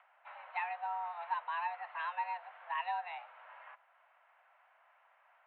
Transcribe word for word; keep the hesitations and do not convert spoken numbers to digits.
त्यावेळेस तो असा बारावीचा सहा महिने झाले होते.